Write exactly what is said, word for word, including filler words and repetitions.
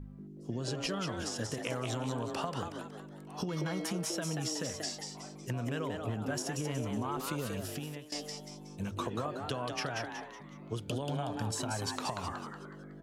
who was a journalist at the Arizona Republic, who in nineteen seventy-six, in the middle of investigating the mafia in Phoenix, in a corrupt dog track, was blown up inside his car.